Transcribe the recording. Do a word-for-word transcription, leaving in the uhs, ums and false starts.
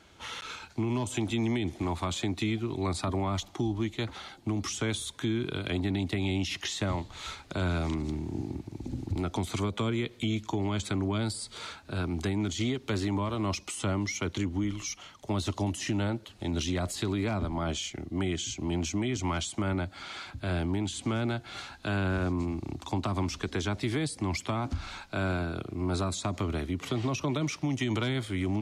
No nosso entendimento, não faz sentido lançar uma haste pública num processo que ainda nem tem a inscrição um, na conservatória e com esta nuance um, da energia, pese embora nós possamos atribuí-los com essa condicionante, a energia há de ser ligada mais mês, menos mês, mais semana, uh, menos semana. Uh, contávamos que até já tivesse, não está, uh, mas há de estar para breve. E, portanto, nós contamos que muito em breve, e